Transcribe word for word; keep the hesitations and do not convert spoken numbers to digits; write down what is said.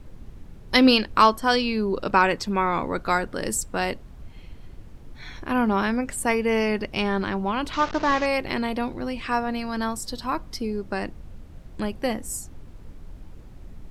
I mean, I'll tell you about it tomorrow regardless, but I don't know, I'm excited and I want to talk about it and I don't really have anyone else to talk to but like this.